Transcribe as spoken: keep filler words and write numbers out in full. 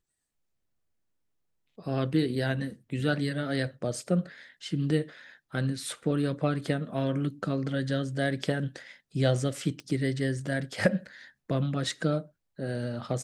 Abi yani güzel yere ayak bastın. Şimdi hani spor yaparken ağırlık kaldıracağız derken yaza fit gireceğiz derken bambaşka e,